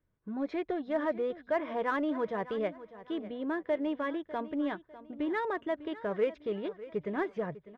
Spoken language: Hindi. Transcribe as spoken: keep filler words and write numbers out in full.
मुझे तो यह देखकर हैरानी हो जाती है कि बीमा करने वाली कंपनियां बिना मतलब के कवरेज के लिए कितना ज्यादा